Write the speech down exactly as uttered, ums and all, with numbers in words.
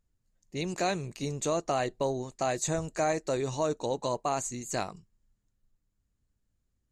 點解唔見左大埔大昌街對開嗰個巴士站